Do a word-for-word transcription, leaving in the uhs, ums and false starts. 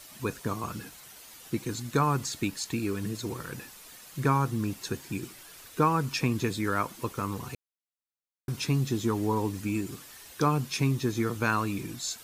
with God, because God speaks to you in his word. God meets with you. God changes your outlook on life. God changes your worldview. God changes your values.